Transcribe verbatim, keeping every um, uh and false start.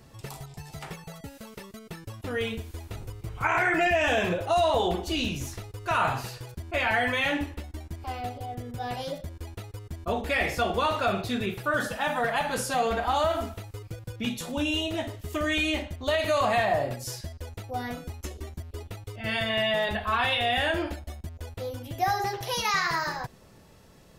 Three. Iron Man! Oh, jeez. Gosh. Hey, Iron Man. Hey, everybody. Okay, so welcome to the first ever episode of Between Three Lego Heads. One, two, three. And I am... Angel Goes Kato.